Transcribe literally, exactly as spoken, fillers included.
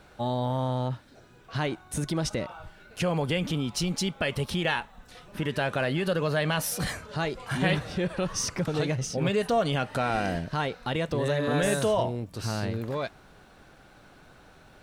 あはい、続きまして今日も元気に一日一杯テキーラフィルターからゆうとでございますはい、はい、よろしくお願いします、はい、おめでとうにひゃっかいはい、ありがとうございます、ね、おめでとう、ほんとすごい、はい